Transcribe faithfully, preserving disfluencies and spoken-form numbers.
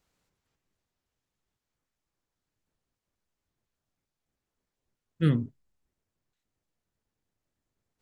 Hı.